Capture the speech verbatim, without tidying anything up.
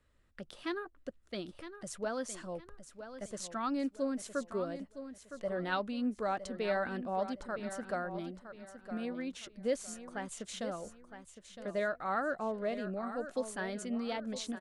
I cannot but think, cannot as well as think, hope, as well as that the hope, strong influence well for good influence for that are now being brought to bear on all departments of gardening may reach this class of show, for there are already more hopeful signs in the admission of